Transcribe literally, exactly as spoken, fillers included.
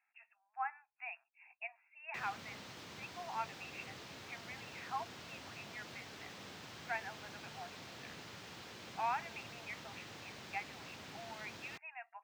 just one thing and see how this single automation can really help you in your business run a little bit more smoother. Automating your social media scheduling or using a book